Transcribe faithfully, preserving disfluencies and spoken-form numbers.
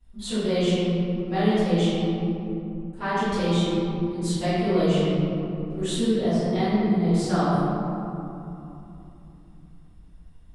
observation, meditation, cogitation, and speculation, pursued as an end in itself.